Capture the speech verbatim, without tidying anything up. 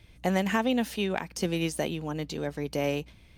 And then having a few activities that you want to do every day.